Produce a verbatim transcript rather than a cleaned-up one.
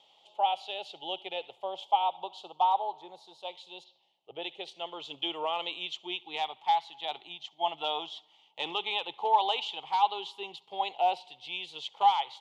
process of looking at the first five books of the Bible, Genesis, Exodus, Leviticus, Numbers, and Deuteronomy. Each week we have a passage out of each one of those and looking at the correlation of how those things point us to Jesus Christ.